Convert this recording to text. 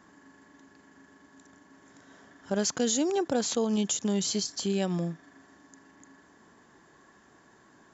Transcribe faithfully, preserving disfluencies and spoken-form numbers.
расскажи мне про солнечную систему